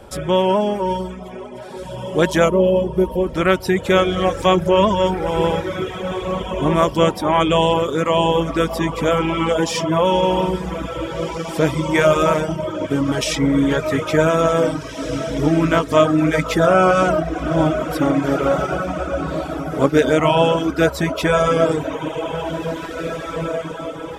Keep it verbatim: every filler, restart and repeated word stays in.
وجرى بقدرتك القضاء ومضت على إرادتك الأشياء فهي بمشيتك دون قولك مؤتمرة وبإرادتك